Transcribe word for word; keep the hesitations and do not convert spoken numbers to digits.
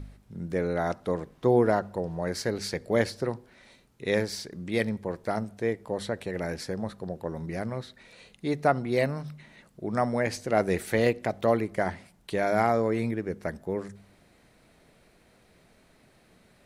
de la tortura como es el secuestro es bien importante, cosa que agradecemos como colombianos, y también una muestra de fe católica que ha dado Ingrid Betancourt